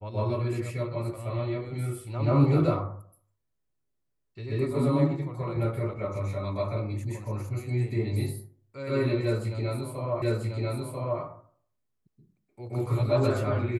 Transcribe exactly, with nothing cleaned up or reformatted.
Vallahi böyle bir şey yapmadık falan yapmıyoruz. İnanmıyor da. Dedik o zaman gidip koordinatörle konuşalım. Bakalım gitmiş konuşmuş muyuz değil miyiz? Öyle birazcık inandı sonra birazcık inandı sonra o kızlar da çağırdı.